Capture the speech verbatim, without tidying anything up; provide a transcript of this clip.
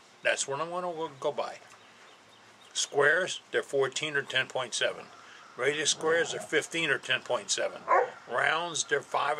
That's what I'm going to go by. Squares, they're fourteen or ten point seven. Radius squares are fifteen or ten point seven. Rounds, they're five